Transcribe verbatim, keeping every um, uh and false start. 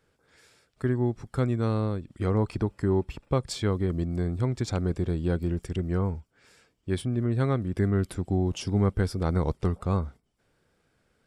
그리고 북한이나 여러 기독교 핍박 지역에 믿는 형제 자매들의 이야기를 들으며 예수님을 향한 믿음을 두고 죽음 앞에서 나는 어떨까?